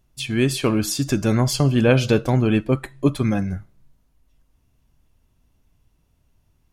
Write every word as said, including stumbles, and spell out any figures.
Situé sur le site d'un ancien village datant de l'époque ottomane.